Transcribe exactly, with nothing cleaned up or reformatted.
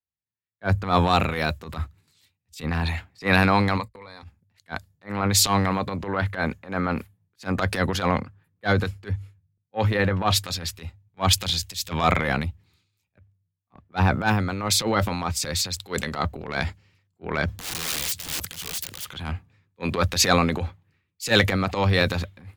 käyttämään varria. Että tota, siinähän, se, siinähän ne ongelmat tulee. Ja ehkä Englannissa ongelmat on tullut ehkä enemmän sen takia, kun siellä on käytetty ohjeiden vastaisesti, vastaisesti sitä varria, niin vähemmän noissa UEFA-matseissa sitten kuitenkaan kuulee, kuulee ratkaisuista, koska se tuntuu, että siellä on niinku selkeämmät ohjeet ja